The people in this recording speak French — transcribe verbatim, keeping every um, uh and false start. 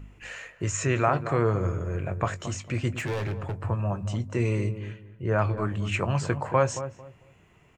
Et c'est là que la partie spirituelle proprement dite et, et la religion se croisent.